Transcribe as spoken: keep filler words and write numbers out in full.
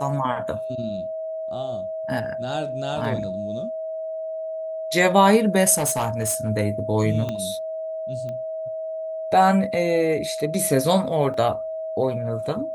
vardı. Hmm. Aa. Evet, Nerede nerede aynen. oynadın bunu? Cevahir Besa sahnesindeydi bu Hmm. oyunumuz. Ben e, işte bir sezon orada oynadım.